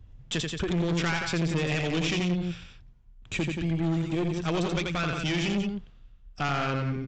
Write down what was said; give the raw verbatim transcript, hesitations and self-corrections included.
just putting more tracks into Evolution could be really good. I wasn't a big fan of Fusion. Um,